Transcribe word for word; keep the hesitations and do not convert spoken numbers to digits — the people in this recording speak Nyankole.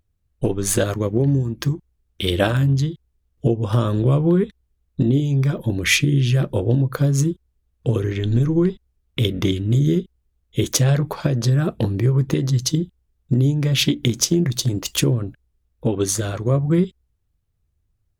obuzaarwa bw'omuntu, erangi, obuhangwa bwe ninga omushaija oba omukazi, orurimi rwe, ediini ye, ekyarikuhagira omu by'obutegyeki ningashi ekindi kintu kyona, obuzaarwa bwe